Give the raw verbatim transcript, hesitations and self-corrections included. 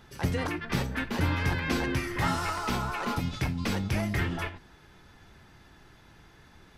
I did.